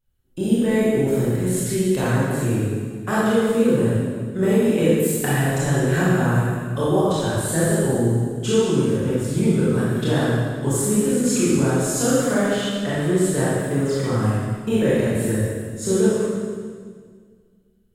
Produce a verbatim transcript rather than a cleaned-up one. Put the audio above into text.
eBay Authenticity Guarantee. And you're feeling, maybe it's a head-turning handbag, a watch that says it all, jewelry that makes you look like a gem, or sneakers and streetwear so fresh every step feels prime. eBay gets it. So look